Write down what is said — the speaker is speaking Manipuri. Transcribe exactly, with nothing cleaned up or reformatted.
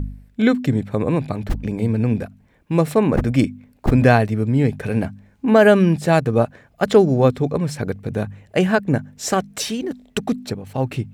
ꯂꯨꯞꯀꯤ ꯃꯤꯐꯝ ꯑꯃ ꯄꯥꯡꯊꯣꯛꯂꯤꯉꯩ ꯃꯅꯨꯡꯗ ꯃꯐꯝ ꯑꯗꯨꯒꯤ ꯈꯨꯟꯗꯥꯔꯤꯕ ꯃꯤꯑꯣꯏ ꯈꯔꯅ ꯃꯔꯝ ꯆꯥꯗꯕ ꯑꯆꯧꯕ ꯋꯥꯊꯣꯛ ꯑꯃ ꯁꯥꯒꯠꯄꯗ ꯑꯩꯍꯥꯛꯅ ꯁꯥꯊꯤꯅ ꯇꯨꯀꯠꯆꯕ ꯐꯥꯎꯈꯤ ꯫